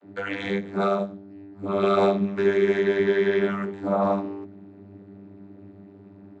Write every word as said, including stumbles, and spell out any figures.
America, America.